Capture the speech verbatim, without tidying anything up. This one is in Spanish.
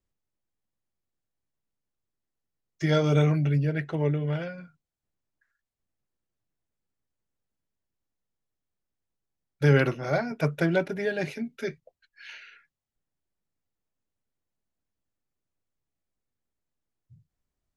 Te iba a donar un riñón, es como lo más. ¿De verdad? ¿Tanta plata tiene la gente?